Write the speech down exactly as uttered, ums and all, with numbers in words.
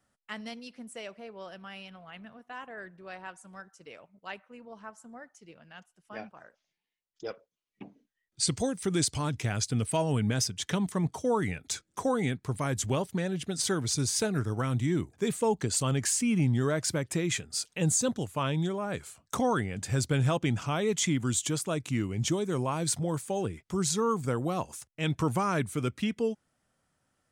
And then you can say, okay, well, am I in alignment with that, or do I have some work to do? Likely we'll have some work to do. And that's the fun yeah. part. Yep. Support for this podcast and the following message come from Corient. Corient provides wealth management services centered around you. They focus on exceeding your expectations and simplifying your life. Corient has been helping high achievers just like you enjoy their lives more fully, preserve their wealth, and provide for the people